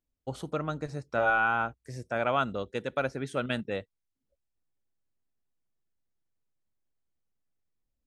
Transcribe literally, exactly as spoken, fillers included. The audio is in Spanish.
o Superman que se está, que se está grabando. ¿Qué te parece visualmente?